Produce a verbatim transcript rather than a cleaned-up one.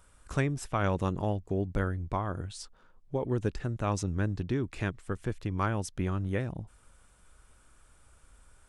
Claims filed on all gold-bearing bars. What were the ten thousand men to do camped for fifty miles beyond Yale?